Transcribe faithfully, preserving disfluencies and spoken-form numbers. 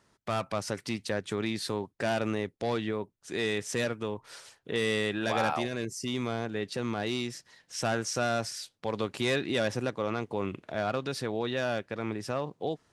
papa, salchicha, chorizo, carne, pollo, eh, cerdo, eh, la Wow. gratinan encima, le echan maíz, salsas por doquier y a veces la coronan con aros de cebolla caramelizados o